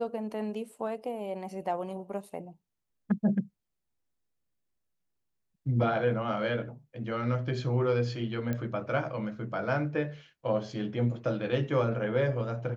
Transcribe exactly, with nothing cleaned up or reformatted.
Lo que entendí fue que necesitaba un ibuprofeno. Vale, no, a ver, yo no estoy seguro de si yo me fui para atrás o me fui para adelante, o si el tiempo está al derecho o al revés, o das tres